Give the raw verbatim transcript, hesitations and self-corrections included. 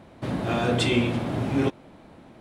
uh, to